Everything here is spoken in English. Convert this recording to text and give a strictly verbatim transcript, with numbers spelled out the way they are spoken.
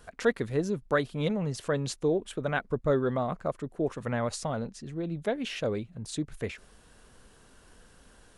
That trick of his of breaking in on his friend's thoughts with an apropos remark after a quarter of an hour's silence is really very showy and superficial.